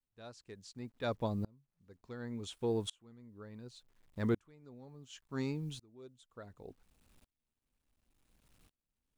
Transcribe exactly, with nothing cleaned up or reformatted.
Dusk had sneaked up on them. The clearing was full of swimming grayness, and between the woman's screams the woods crackled.